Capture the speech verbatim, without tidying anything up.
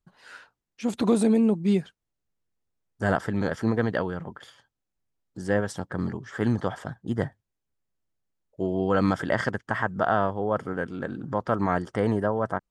شفت جزء منه كبير. لا لا، فيلم فيلم جامد قوي يا راجل. ازاي بس ما تكملوش؟ فيلم تحفة، ايه ده. ولما في الاخر اتحد بقى هو ال- ال- البطل مع التاني دوت